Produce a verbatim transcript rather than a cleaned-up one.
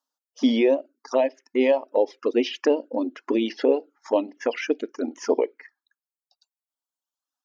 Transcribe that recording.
Hier greift er auf Berichte und Briefe von Verschütteten zurück.